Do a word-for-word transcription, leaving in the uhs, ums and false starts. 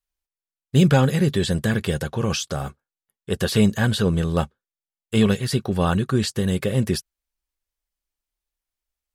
Niinpä on erityisen tärkeää korostaa, että Saint Anselmilla ei ole esikuvaa nykyisten eikä entisten